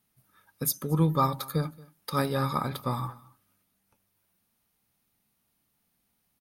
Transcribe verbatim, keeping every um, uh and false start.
als Bodo Wartke drei Jahre alt war.